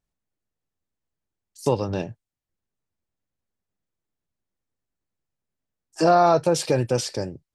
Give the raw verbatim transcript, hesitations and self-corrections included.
そうだね。ああ、確かに確かに。